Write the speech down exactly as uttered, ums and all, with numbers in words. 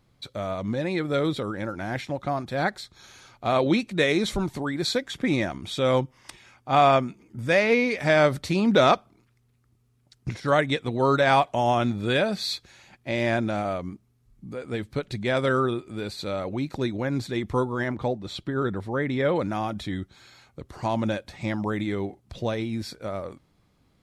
Uh, many of those are international contacts. Uh, weekdays from three to six p.m. So um, they have teamed up to try to get the word out on this, and um, they've put together this uh, weekly Wednesday program called The Spirit of Radio, a nod to the prominent ham radio plays uh,